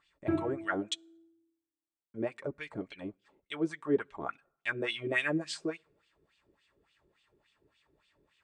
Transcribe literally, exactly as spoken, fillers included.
and going round to make up a company, it was agreed upon, and they unanimously